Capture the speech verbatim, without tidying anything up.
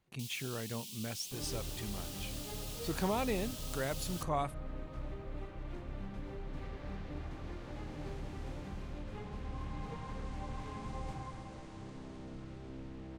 making sure I don't mess this up too much. So come on in, grab some coffee.